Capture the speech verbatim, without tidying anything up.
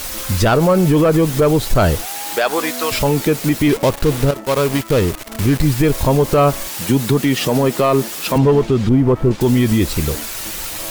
German যোগাযোগ ব্যবস্থায় ব্যবহৃত সংকেত লিপির অর্থোদ্ধার করার বিষয়ে ব্রিটিশদের ক্ষমতা যুদ্ধটির সময়কাল সম্ভবত দুই বছর কমিয়ে দিয়েছিল।